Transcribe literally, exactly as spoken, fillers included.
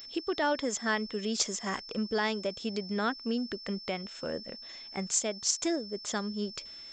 He put out his hand to reach his hat, implying that he did not mean to contend further, and said, still with some heat,